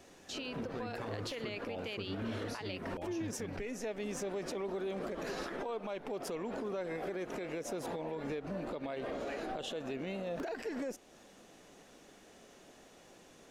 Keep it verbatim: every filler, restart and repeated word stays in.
Și după cele criterii aleg. Și sunt pensia, am venit să văd ce locuri de muncă. Ori mai pot să lucru, dacă cred că găsesc un loc de muncă mai așa de mine. Dacă găsesc